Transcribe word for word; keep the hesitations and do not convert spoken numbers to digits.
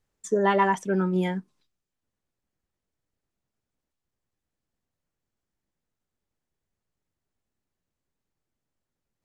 la, la gastronomía.